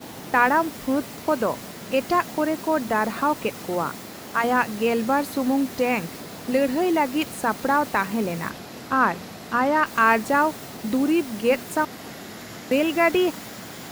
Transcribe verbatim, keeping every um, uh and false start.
ᱛᱟᱲᱟᱢ ᱯᱷᱟᱹᱫ ᱠᱚᱫᱚ ᱮᱴᱟᱜ ᱠᱚᱨᱮ ᱠᱚ ᱰᱟᱨᱦᱟᱣ ᱠᱮᱫ ᱠᱚᱣᱟ ᱾ ᱟᱭᱟᱜ ᱜᱮᱞᱵᱟᱨ ᱥᱩᱢᱩᱝ ᱴᱮᱝᱠ ᱞᱟᱹᱲᱦᱟᱹᱭ ᱞᱟᱹᱜᱤᱫ ᱥᱟᱯᱲᱟᱣ ᱛᱟᱦᱮᱸ ᱞᱮᱱᱟ ᱟᱨ ᱟᱭᱟᱜ ᱟᱨᱡᱟᱣ ᱫᱩᱨᱤᱵᱽ ᱜᱮᱫ ᱥᱟᱣ ᱨᱮᱞᱜᱟᱹᱰᱤ